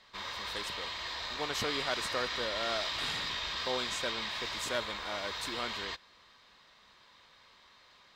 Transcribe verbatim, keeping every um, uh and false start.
from Facebook. I'm going to show you how to start the uh, Boeing seven fifty-seven uh, two hundred.